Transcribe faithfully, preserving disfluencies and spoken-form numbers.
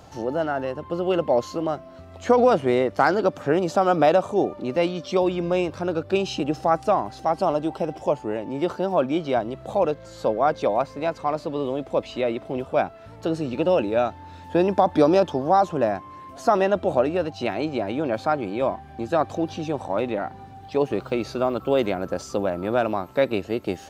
糊在那里，它不是为了保湿吗？缺过水，咱这个盆你上面埋的厚，你再一浇一闷，它那个根系就发胀，发胀了就开始破水，你就很好理解。你泡的手啊、脚啊，时间长了是不是容易破皮啊？一碰就坏，这个是一个道理啊。所以你把表面土挖出来，上面的不好的叶子剪一剪，用点杀菌药，你这样通气性好一点。浇水可以适当的多一点了，在室外，明白了吗？该给水给水。